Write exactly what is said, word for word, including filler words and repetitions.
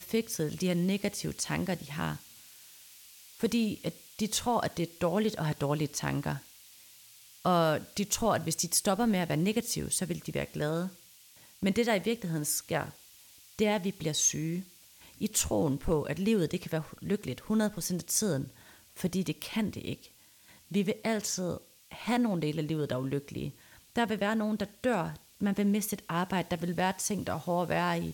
affektet, de her negative tanker, de har. Fordi at de tror, at det er dårligt at have dårlige tanker. Og de tror, at hvis de stopper med at være negative, så vil de være glade. Men det, der i virkeligheden sker, det er, at vi bliver syge. I troen på, at livet det kan være lykkeligt hundrede procent af tiden, fordi det kan det ikke. Vi vil altid have nogle dele af livet, der er ulykkelige. Der vil være nogen, der dør. Man vil miste et arbejde. Der vil være ting, der er hårde at være i.